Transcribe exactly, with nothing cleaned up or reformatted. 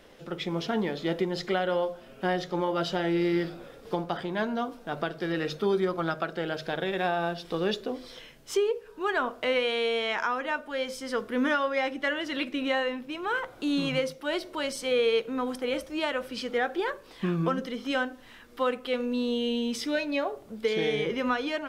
los próximos años? ¿Ya tienes claro, sabes, cómo vas a ir compaginando la parte del estudio con la parte de las carreras, todo esto? Sí, bueno, eh, ahora pues eso, primero voy a quitarme selectividad de encima y uh-huh. después pues eh, me gustaría estudiar o fisioterapia uh-huh. o nutrición, porque mi sueño de, sí. de mayor